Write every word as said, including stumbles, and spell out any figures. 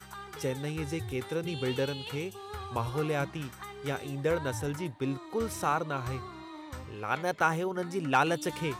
चेन्नईअ जे केतिरनि ई बिल्डरनि खे माहौलियाती या ईंदड़ नसल जी बिल्कुलु सार नाहे। लानत आहे उन्हनि जी लालच खे।